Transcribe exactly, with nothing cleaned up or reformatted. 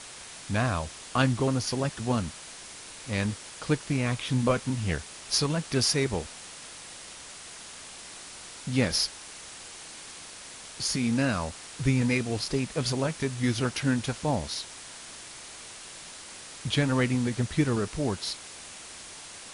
Now, I'm gonna select one. And, click the action button here, select disable. Yes. See now, the enable state of selected user turned to false. Generating the computer reports.